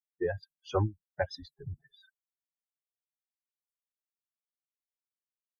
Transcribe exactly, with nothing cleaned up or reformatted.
son persistentes.